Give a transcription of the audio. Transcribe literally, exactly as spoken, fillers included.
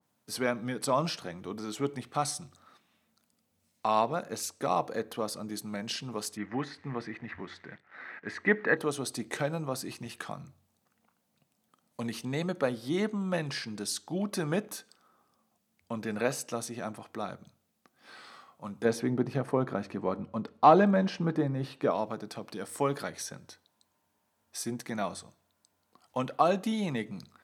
es wäre mir zu anstrengend oder es wird nicht passen. Aber es gab etwas an diesen Menschen, was die wussten, was ich nicht wusste. Es gibt etwas, was die können, was ich nicht kann. Und ich nehme bei jedem Menschen das Gute mit und den Rest lasse ich einfach bleiben. Und deswegen bin ich erfolgreich geworden. Und alle Menschen, mit denen ich gearbeitet habe, die erfolgreich sind, sind genauso. Und all diejenigen,